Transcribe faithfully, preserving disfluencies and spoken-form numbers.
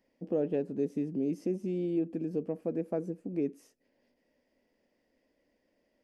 o projeto desses mísseis e utilizou para poder fazer foguetes.